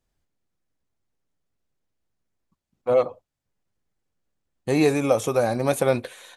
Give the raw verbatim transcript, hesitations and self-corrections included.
اه، هي دي اللي اقصدها، يعني مثلا